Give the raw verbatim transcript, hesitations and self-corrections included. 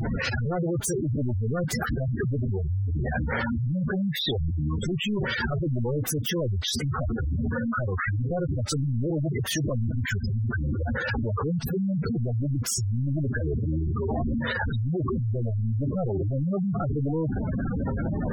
Радоваться и переживать, каждый по-другому. Однако не все в этом случае определяется человеческим фактором. Хороший гитар способен выразить всю полноту чувства. Плохой инструмент забудет свои великолепные игры. Звук, изданный гитарой, во многом определяет